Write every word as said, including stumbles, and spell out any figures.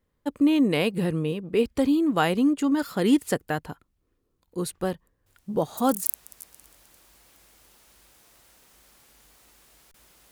اپنے نئے گھر میں بہترین وائرنگ جو میں خرید سکتا تھا اس پر بہت